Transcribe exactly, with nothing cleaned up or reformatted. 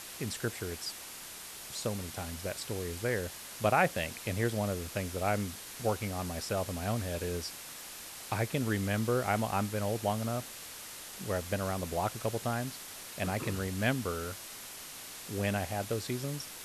in Scripture, it's so many times that story is there. But I think, and here's one of the things that I'm working on myself in my own head, is I can remember, I'm I've been old long enough where I've been around the block a couple times, and I can remember when I had those seasons,